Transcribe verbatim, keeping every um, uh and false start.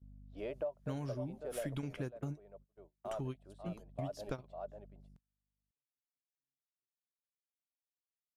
L'Anjou fut donc la dernière tourisme produite par